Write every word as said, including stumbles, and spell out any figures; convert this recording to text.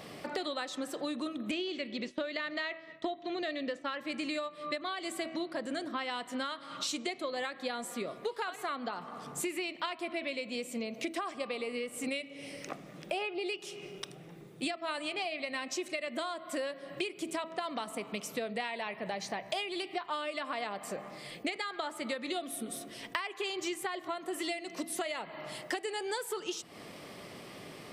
dolaşması uygun değildir gibi söylemler toplumun önünde sarf ediliyor ve maalesef bu kadının hayatına şiddet olarak yansıyor. Bu kapsamda sizin A K P Belediyesi'nin, Kütahya Belediyesi'nin evlilik yapan, yeni evlenen çiftlere dağıttığı bir kitaptan bahsetmek istiyorum değerli arkadaşlar. Evlilik ve aile hayatı. Neden bahsediyor biliyor musunuz? Erkeğin cinsel fantazilerini kutsayan, kadının nasıl iş